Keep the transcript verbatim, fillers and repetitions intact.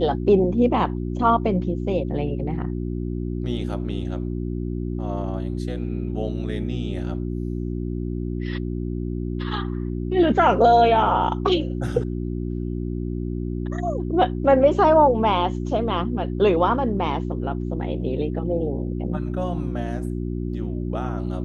ศิลปินที่แบบชอบเป็นพิเศษอะไรอย่างเงี้ยไหมคะมีครับมีครับเอ่ออย่างเช่นวงเลนี่อะครับ ไม่รู้จักเลยอ่ะมันมันไม่ใช่วงแมสใช่ไหมมันหรือว่ามันแมสสำหรับสมัยนี้เลยก็ไม่รู้เหมือนกันมันก็แมสอยู่บ้างครับ